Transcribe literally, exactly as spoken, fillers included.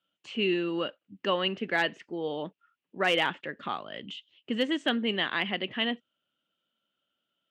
to going to grad school right after college, because this is something that I had to kind of